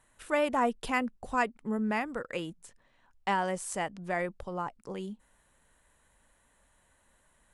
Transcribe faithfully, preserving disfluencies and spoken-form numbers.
Afraid I can't quite remember it, Alice said very politely.